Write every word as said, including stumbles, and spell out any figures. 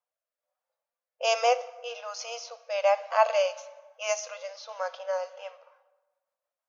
Emmett y Lucy superan a Rex y destruyen su máquina del tiempo.